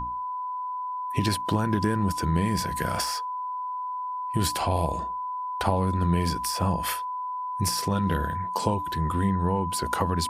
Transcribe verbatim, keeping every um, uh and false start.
He just blended in with the maze, I guess. He was tall, taller than the maze itself, and slender and cloaked in green robes that covered his